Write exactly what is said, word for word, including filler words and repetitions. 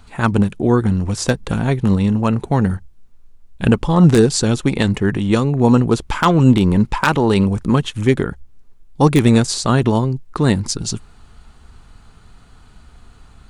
cabinet organ was set diagonally in one corner, and upon this, as we entered, a young woman was pounding and paddling with much vigor, while giving us sidelong glances of